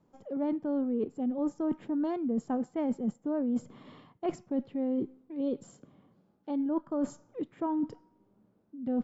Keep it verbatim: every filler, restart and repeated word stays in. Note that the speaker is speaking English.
rental rates and also tremendous success as tourist expatriates and locals thronged the